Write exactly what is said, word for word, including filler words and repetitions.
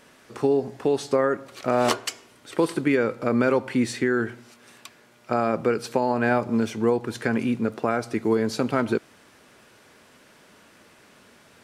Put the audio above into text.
Pull, pull start. Uh, supposed to be a, a metal piece here, uh, but it's fallen out and this rope is kind of eating the plastic away, and sometimes it